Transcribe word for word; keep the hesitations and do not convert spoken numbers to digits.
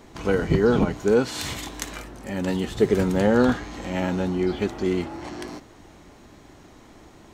player here like this, and then you stick it in there, and then you hit the